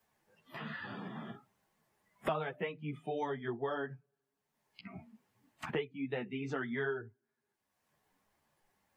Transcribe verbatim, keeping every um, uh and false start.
Father, I thank you for your word. I thank you that these are your